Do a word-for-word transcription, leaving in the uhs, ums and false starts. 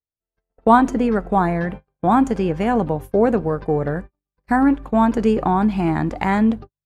quantity required, quantity available for the work order, current quantity on hand, and